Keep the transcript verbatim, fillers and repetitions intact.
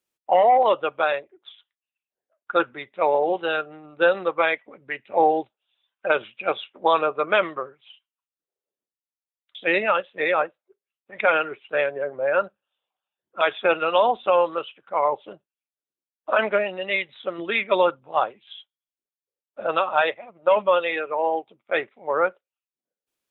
all of the banks could be told, and then the bank would be told as just one of the members. See, I see, I think I understand, young man. I said, and also, Mister Carlson, I'm going to need some legal advice, and I have no money at all to pay for it.